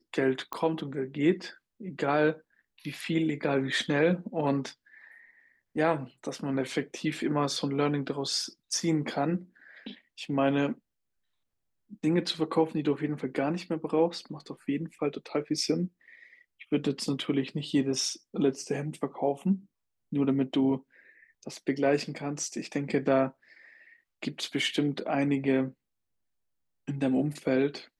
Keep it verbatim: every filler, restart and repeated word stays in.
Geld kommt und Geld geht, egal wie viel, egal wie schnell. Und ja, dass man effektiv immer so ein Learning daraus ziehen kann. Ich meine, Dinge zu verkaufen, die du auf jeden Fall gar nicht mehr brauchst, macht auf jeden Fall total viel Sinn. Ich würde jetzt natürlich nicht jedes letzte Hemd verkaufen, nur damit du das begleichen kannst. Ich denke, da gibt es bestimmt einige in deinem Umfeld,